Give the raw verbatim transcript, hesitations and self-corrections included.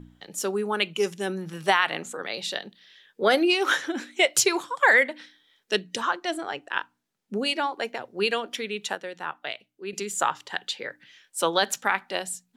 And so we want to give them that information. When you hit too hard, the dog doesn't like that. We don't like that. We don't treat each other that way. We do soft touch here. So let's practice.